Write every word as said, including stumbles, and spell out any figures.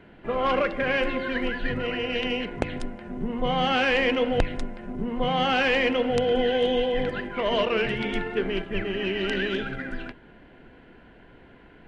Nor kennt mich nicht, mein Mut, mein Mutter liebt mich nicht.